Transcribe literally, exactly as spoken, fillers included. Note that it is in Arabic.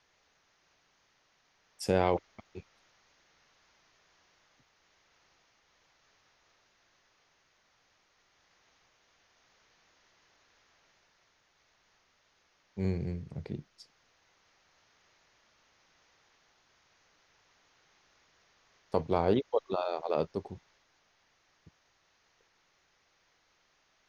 ساعة و... امم أكيد. طب لعيب ولا على قدكم؟